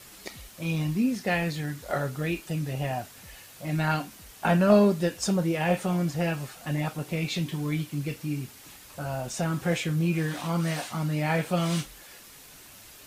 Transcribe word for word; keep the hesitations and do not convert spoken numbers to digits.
And these guys are, are a great thing to have. And now, I know that some of the iPhones have an application to where you can get the uh, sound pressure meter on that on the iPhone.